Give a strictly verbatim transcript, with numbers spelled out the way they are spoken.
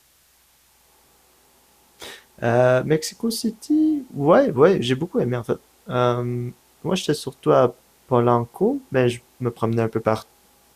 Euh, Mexico City, ouais, ouais, j'ai beaucoup aimé en fait. Euh, Moi, j'étais surtout à Polanco, mais je me promenais un peu partout.